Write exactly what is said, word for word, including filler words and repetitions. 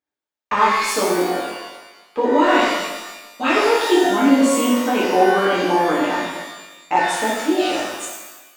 Absolutely. But why? Why do I keep wanting the same play over and over again? Expectations.